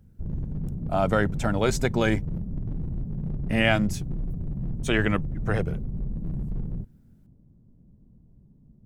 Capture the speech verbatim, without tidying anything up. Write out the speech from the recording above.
uh, very paternalistically, and so you're going to prohibit it.